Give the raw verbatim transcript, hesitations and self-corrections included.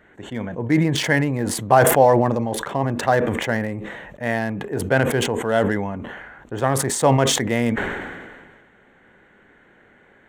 the human. Obedience training is by far one of the most common type of training and is beneficial for everyone. There's honestly so much to gain.